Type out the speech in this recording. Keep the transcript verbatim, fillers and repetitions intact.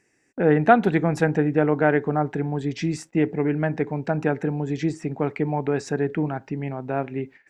Eh, intanto ti consente di dialogare con altri musicisti e probabilmente con tanti altri musicisti in qualche modo essere tu un attimino a dargli